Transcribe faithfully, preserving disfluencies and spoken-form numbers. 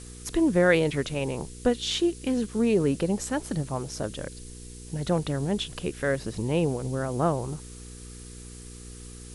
It's been very entertaining, but she is really getting sensitive on the subject, and I don't dare mention Kate Ferris's name when we're alone.